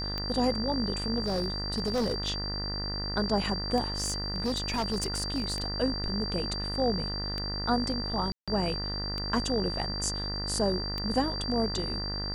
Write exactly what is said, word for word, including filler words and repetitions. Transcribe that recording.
that I had wandered from the road to the village, and I had thus good traveller's excuse to open the gate before me, and inquire my way, at all events, so, without more ado,